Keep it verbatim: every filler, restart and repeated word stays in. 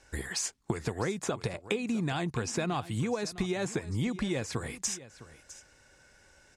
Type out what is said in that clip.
With rates up to eighty-nine percent off U S P S and U P S rates.